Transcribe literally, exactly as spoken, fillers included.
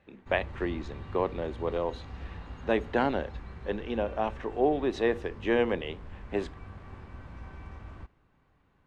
and batteries and God knows what else. They've done it. And, you know, after all this effort, Germany has